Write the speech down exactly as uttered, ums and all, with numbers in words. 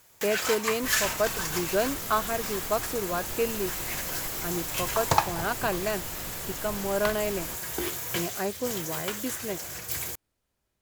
ते चलयेन फकत व्हिगन आहार घेवपाक सुरवात केल्ली आनी फकत फळां खाल्ल्यान तिका मरण आयलें हें आयकून वायट दिसलें.